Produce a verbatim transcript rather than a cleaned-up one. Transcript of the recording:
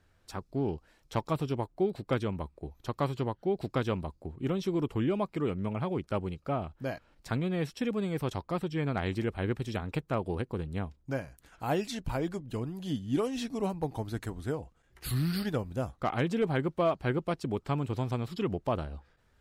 자꾸 저가서주 받고 국가지원 받고 저가서주 받고 국가지원 받고 이런 식으로 돌려막기로 연명을 하고 있다 보니까 네. 작년에 수출입은행에서 저가서주에는 알지를 발급해주지 않겠다고 했거든요. 네, 알지 발급 연기 이런 식으로 한번 검색해보세요. 줄줄이 나옵니다. 그러니까 알지를 발급받, 발급받지 못하면 조선사는 수주를 못 받아요.